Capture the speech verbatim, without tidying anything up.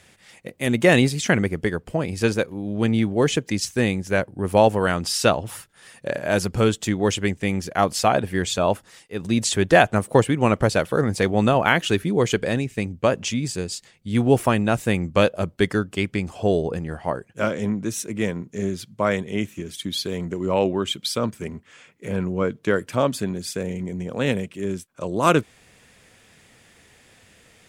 And again, he's, he's trying to make a bigger point. He says that when you worship these things that revolve around self, as opposed to worshiping things outside of yourself, it leads to a death. Now, of course, we'd want to press that further and say, well, no, actually, if you worship anything but Jesus, you will find nothing but a bigger gaping hole in your heart. Uh, and this, again, is by an atheist who's saying that we all worship something. And what Derek Thompson is saying in The Atlantic is a lot of